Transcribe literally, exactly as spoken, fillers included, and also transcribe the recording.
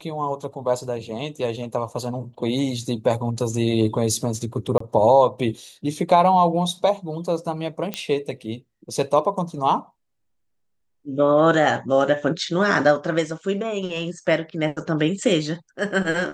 que uma outra conversa da gente, a gente tava fazendo um quiz de perguntas de conhecimentos de cultura pop, e ficaram algumas perguntas na minha prancheta aqui. Você topa continuar? Bora, bora continuar. Da outra vez eu fui bem, hein? Espero que nessa também seja.